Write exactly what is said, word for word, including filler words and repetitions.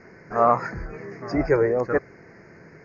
हाँ ठीक है भैया, ओके।